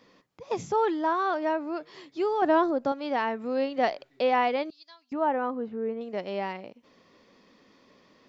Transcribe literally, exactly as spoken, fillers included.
that is so loud you are rude you are the one who told me that I'm ruining the A I then now you are the one who is ruining the A I